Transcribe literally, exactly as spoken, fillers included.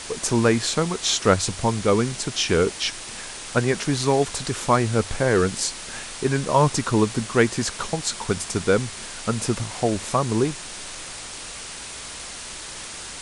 but to lay so much stress upon going to church, and yet resolved to defy her parents in an article of the greatest consequence to them and to the whole family?